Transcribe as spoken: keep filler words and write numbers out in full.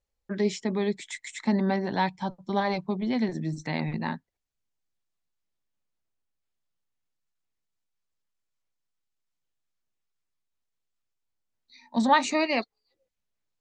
Burada işte böyle küçük küçük hani mezeler, tatlılar yapabiliriz biz de evden. O zaman şöyle yap.